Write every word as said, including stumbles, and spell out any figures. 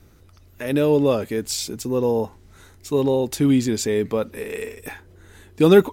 I know, look, it's it's a little it's a little too easy to say, but uh, the other